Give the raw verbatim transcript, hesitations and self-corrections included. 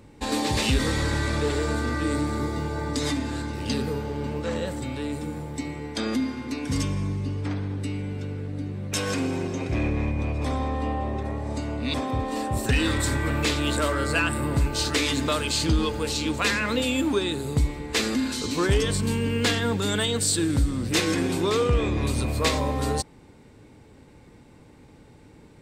But he shook when she finally will. Pressing now but answered, here he was, the father.